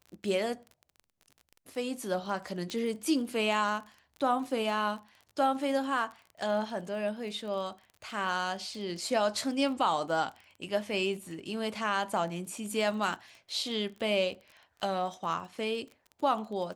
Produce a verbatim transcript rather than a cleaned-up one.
别的妃子的话，可能就是静妃啊、端妃啊。端妃的话，呃，很多人会说她是需要充电宝的一个妃子，因为她早年期间嘛是被呃华妃灌过